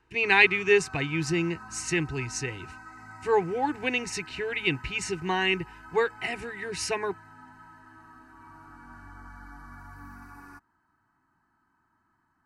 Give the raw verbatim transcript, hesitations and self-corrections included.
And I do this by using SimpliSafe for award-winning security and peace of mind wherever your summer.